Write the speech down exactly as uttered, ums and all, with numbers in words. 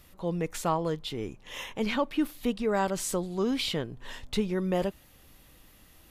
mixology and help you figure out a solution to your medical